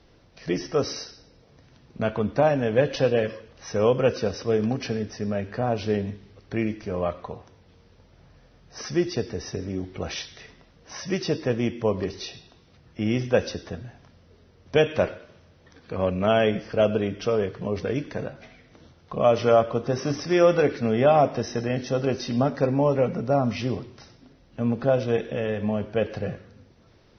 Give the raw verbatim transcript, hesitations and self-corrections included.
Hristos nakon tajne večere se obraća svojim učenicima i kaže im otprilike ovako: svi ćete se vi uplašiti, svi ćete vi pobjeći i izdaćete me. Petar, kao najhrabriji čovjek možda ikada, kaže: ako te se svi odreknu, ja te se neću odreći, makar mora da dam život. I mu kaže: e, moj Petre,